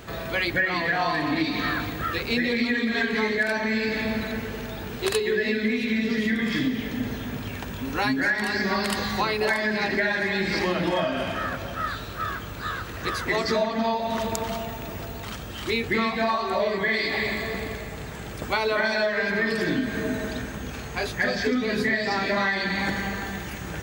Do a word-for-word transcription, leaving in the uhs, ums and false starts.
Very, very proud indeed. The Indian Military Academy is a unique institution, ranked among the finest academies in the world. Its motto, Virta always, valor and wisdom, has stood the test of time